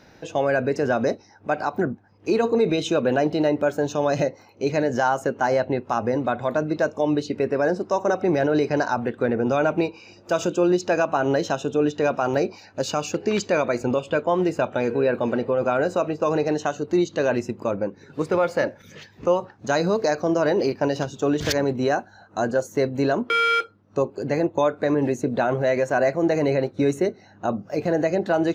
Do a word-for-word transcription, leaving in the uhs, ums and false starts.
সময়টা বেঁচে যাবে, বাট আপনার এইরকমই বেশি হবে, নাইনটি নাইন পার্সেন্ট সময় এখানে যা আছে তাই আপনি পাবেন, বাট হঠাৎ বিঠাৎ কম বেশি পেতে পারেন। সো তখন আপনি ম্যানুয়ালি এখানে আপডেট করে নেবেন। ধরেন আপনি চারশো চল্লিশ টাকা পান নাই, সাতশো চল্লিশ টাকা পান নাই, সাতশো তিরিশ টাকা পাইছেন, দশ টাকা কম দিচ্ছে আপনাকে কুরিয়ার কোম্পানি কোনো কারণে। সো আপনি তখন এখানে সাতশো তিরিশ টাকা রিসিভ করবেন, বুঝতে পারছেন? তো যাই হোক, এখন ধরেন এখানে সাতশো চল্লিশ টাকা আমি দিয়া জাস্ট সেভ দিলাম। তো দেখেন কড পেমেন্ট রিসিভ ডান হয়ে গেছে। আর এখন দেখেন এখানে কি হয়েছে, এখানে দেখেন ট্রানজ্যাকশন